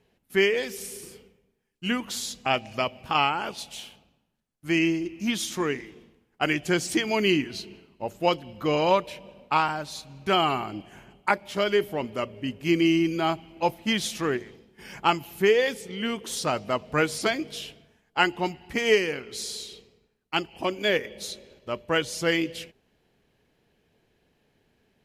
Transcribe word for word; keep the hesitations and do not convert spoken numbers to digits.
Faith looks at the past, the history, and the testimonies of what God has done, actually from the beginning of history. And faith looks at the present and compares and connects the present